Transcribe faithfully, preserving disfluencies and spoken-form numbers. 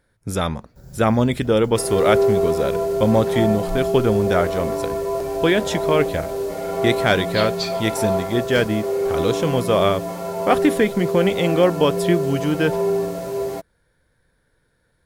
زمان زمانی که داره با سرعت میگذره و ما توی نقطه خودمون در جا میزنیم. باید چی کار کرد؟ یک حرکت، یک زندگی جدید، تلاش مضاعف. وقتی فکر میکنی انگار باتری وجودت